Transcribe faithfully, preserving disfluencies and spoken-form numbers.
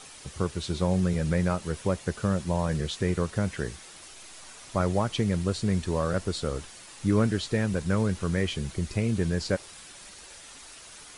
The purposes only and may not reflect the current law in your state or country. By watching and listening to our episode, you understand that no information contained in this episode